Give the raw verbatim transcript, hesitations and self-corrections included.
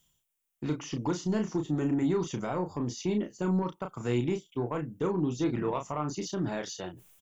Deg useggas n alef u tmenmiya u sebɛa u xemsin tamurt taqbaylit tuɣal ddaw n uzaglu afransis amhersan.